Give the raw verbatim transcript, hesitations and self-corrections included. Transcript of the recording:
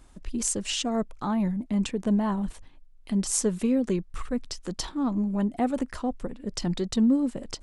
A piece of sharp iron entered the mouth and severely pricked the tongue whenever the culprit attempted to move it.